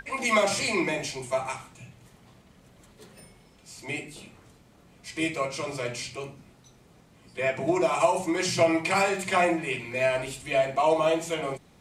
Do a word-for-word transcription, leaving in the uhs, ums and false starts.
die Maschinenmenschen verachte. Das Mädchen steht dort schon seit Stunden. Der Bruderhaufen ist schon kalt, kein Leben mehr, nicht wie ein Baum einzeln und